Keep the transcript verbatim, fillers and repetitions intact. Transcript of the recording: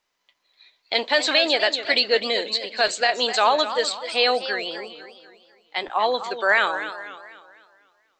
In Pennsylvania, that's pretty good news, because that means all of this pale green and all of the brown